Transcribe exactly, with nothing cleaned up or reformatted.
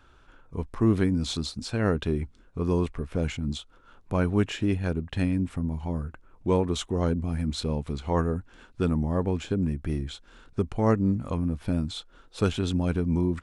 of proving the sincerity of those professions by which he had obtained from a heart, well described by himself as harder than a marble chimney-piece, the pardon of an offense such as might have moved